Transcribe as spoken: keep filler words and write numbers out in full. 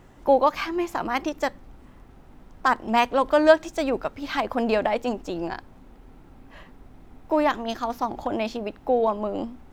กูก็แค่ไม่สามารถที่จะตัดแม็กแล้วก็เลือกที่จะอยู่กับพี่ไทยคนเดียวได้จริงๆอะกูอยากมีเขาสองคนในชีวิตกูอะมึง